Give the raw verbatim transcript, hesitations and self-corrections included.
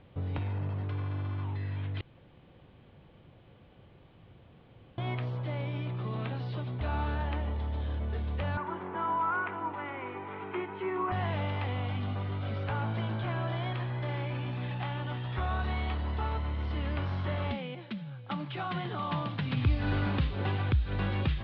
Coming home.